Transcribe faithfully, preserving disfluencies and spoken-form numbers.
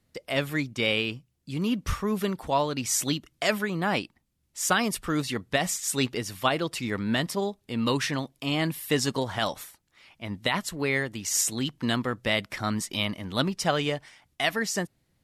Every day, you need proven quality sleep every night. Science proves your best sleep is vital to your mental, emotional, and physical health. And that's where the Sleep Number bed comes in. And let me tell you, ever since